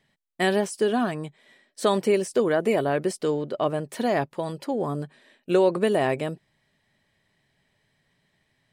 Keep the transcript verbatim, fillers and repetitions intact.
En restaurang som till stora delar bestod av en träponton låg belägen